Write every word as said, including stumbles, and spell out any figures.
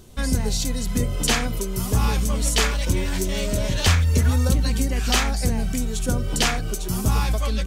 I know the shit is big time for you. Let me hear you say it, yeah. If you love to get high and the beat is drum tight, put your motherfucking